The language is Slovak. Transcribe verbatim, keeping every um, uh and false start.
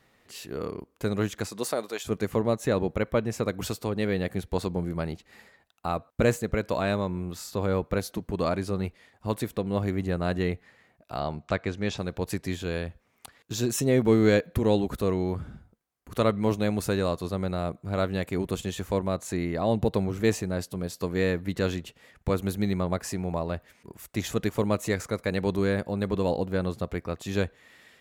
ten Rožička sa dostane do tej štvrtej formácie alebo prepadne sa, tak už sa z toho nevie nejakým spôsobom vymaniť. A presne preto aj ja mám z toho jeho prestupu do Arizony, hoci v tom mnohí vidia nádej, a také zmiešané pocity, že, že si nevybojuje tú rolu, ktorú, ktorá by možno jemu sedela, to znamená hrať v nejakej útočnejšej formácii a on potom už vie si nájsť to miesto, vie vyťažiť povedzme z minimál maximum, ale v tých štvrtých formáciách skrátka neboduje, on nebodoval od Vianoc napríklad, čiže